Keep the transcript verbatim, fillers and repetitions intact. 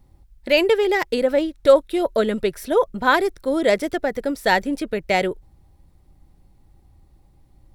రెండువేల ఇరవై టోక్యో ఒలింపిక్స్లో భారత్కు రజత పతకం సాధించి పెట్టారు.